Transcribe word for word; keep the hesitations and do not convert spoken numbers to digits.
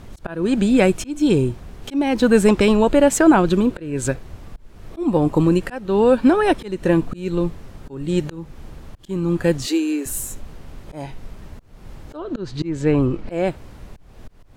Para o E B I T D A, que mede o desempenho operacional de uma empresa. Um bom comunicador não é aquele tranquilo, polido, que nunca diz é. Todos dizem é.